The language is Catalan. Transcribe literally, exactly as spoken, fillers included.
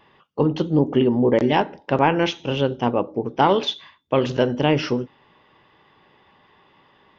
Com tot nucli emmurallat, Cabanes presentava portals pels d'entrar i sortir.